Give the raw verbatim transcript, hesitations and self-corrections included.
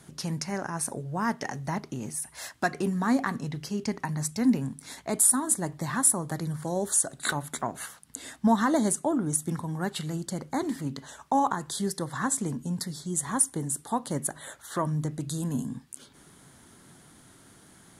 can tell us what that is. But in my uneducated understanding, it sounds like the hustle that involves tlov-tlov. Mohale has always been congratulated, envied, or accused of hustling into his husband's pockets from the beginning.